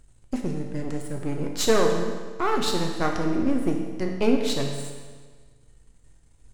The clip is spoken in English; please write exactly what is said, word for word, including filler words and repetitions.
If it had been disobedient children, I should have felt uneasy and anxious.